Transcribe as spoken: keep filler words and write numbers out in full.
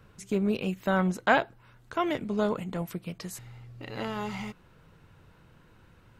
Please give me a thumbs up, comment below, and don't forget to uh,